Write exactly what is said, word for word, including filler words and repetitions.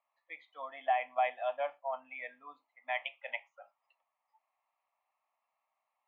fixed storyline while others only a loose thematic connection.